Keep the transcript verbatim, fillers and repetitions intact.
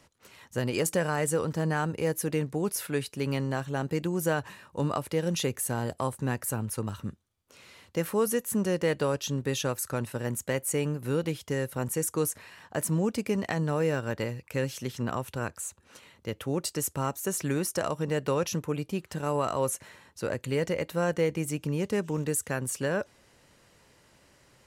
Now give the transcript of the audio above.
Seine erste Reise unternahm er zu den Bootsflüchtlingen nach Lampedusa, um auf deren Schicksal aufmerksam zu machen. Der Vorsitzende der Deutschen Bischofskonferenz Betzing würdigte Franziskus als mutigen Erneuerer der kirchlichen Auftrags. Der Tod des Papstes löste auch in der deutschen Politik Trauer aus, so erklärte etwa der designierte Bundeskanzler: